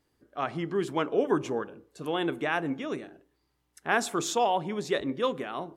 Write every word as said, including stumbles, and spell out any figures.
uh, Hebrews went over Jordan to the land of Gad and Gilead. As for Saul, he was yet in Gilgal,